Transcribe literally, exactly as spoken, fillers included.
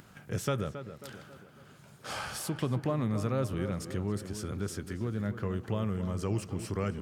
E sada, sukladno planovima za razvoj iranske vojske sedamdesetih godina, kao i planovima za usku suradnju